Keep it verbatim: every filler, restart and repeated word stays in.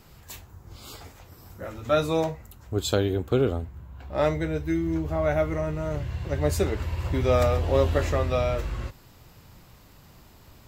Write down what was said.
Grab the bezel. Which side are you gonna put it on? I'm gonna do how I have it on, uh, like my Civic. Do the oil pressure on the